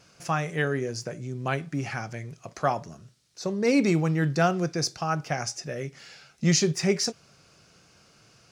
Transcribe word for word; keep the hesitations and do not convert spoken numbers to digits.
areas that you might be having a problem. So maybe when you're done with this podcast today, you should take some